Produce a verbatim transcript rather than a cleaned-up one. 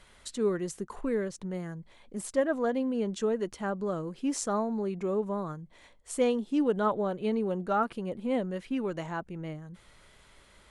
Stuart is the queerest man. Instead of letting me enjoy the tableau, he solemnly drove on, saying he would not want anyone gawking at him if he were the happy man.